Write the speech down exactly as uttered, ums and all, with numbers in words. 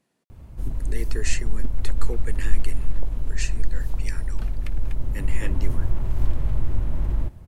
Later she went to Copenhagen, where she learned piano and handiwork.